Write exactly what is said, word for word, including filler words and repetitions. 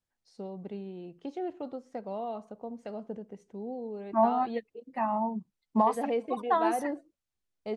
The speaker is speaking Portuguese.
sobre que tipo de produto você gosta, como você gosta da textura e tal. Olha, E aí legal. eu já Mostra a recebi importância. vários,